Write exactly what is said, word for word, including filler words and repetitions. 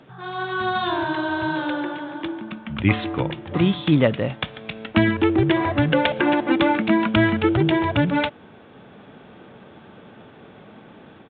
Disko tri hiljade.